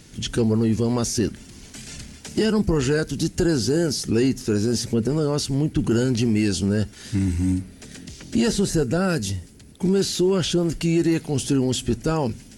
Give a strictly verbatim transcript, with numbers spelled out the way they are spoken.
de Câmara no Ivan Macedo. E era um projeto de trezentos leitos, trezentos e cinquenta, um negócio muito grande mesmo, né? Uhum. E a sociedade começou achando que iria construir um hospital